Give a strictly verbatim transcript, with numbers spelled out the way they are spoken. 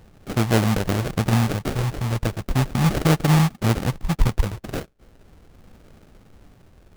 Wir werden dabei Organisations- und Liquidationsverwaltungen als auch Pooper-Politik.